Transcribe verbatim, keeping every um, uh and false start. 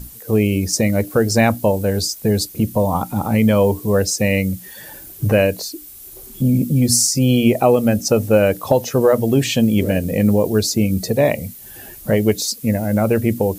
saying, like, for example, there's there's people I, I know who are saying that you, you see elements of the Cultural Revolution even in what we're seeing today, right? Which, you know, and other people